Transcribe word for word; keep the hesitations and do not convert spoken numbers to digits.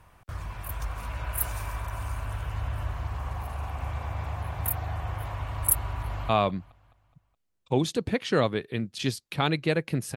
Um, post a picture of it and just kind of get a consensus.